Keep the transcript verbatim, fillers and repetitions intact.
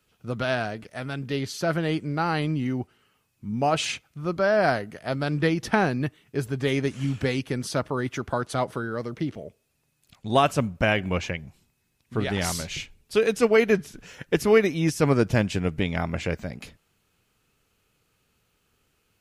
the bag. And then day seven, eight, and nine, you mush the bag. And then day ten is the day that you bake and separate your parts out for your other people. Lots of bag mushing for yes. the Amish. So it's a way to it's a way to ease some of the tension of being Amish, I think.